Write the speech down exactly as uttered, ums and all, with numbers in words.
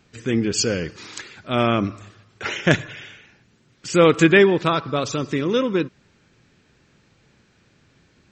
thing to say. Um, so today we'll talk about something a little bit